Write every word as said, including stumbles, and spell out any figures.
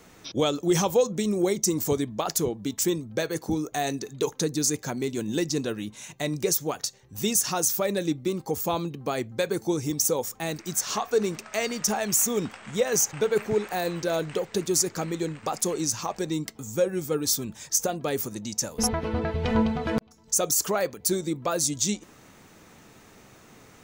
Well, we have all been waiting for the battle between Bebe Cool and Doctor Jose Chameleone, legendary. And guess what? This has finally been confirmed by Bebe Cool himself, and it's happening anytime soon. Yes, Bebe Cool and uh, Doctor Jose Chameleone battle is happening very, very soon. Stand by for the details. Subscribe to the Buzz U G.